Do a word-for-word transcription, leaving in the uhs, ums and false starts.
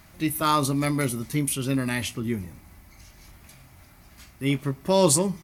fifty thousand members of the Teamsters International Union. The proposal